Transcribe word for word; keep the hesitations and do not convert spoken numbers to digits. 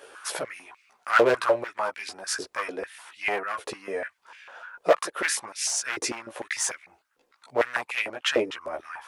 As for me, I went on with my business as bailiff year after year, up to Christmas eighteen forty-seven, when there came a change in my life.